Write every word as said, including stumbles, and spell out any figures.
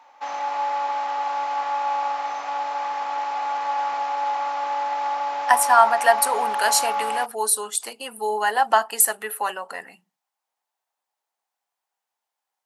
अच्छा, मतलब जो उनका शेड्यूल है वो सोचते हैं कि वो वाला बाकी सब भी फॉलो करें।